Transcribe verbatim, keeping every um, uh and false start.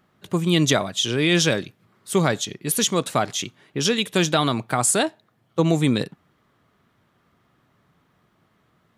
powinien działać, że jeżeli, słuchajcie, jesteśmy otwarci, jeżeli ktoś dał nam kasę, to mówimy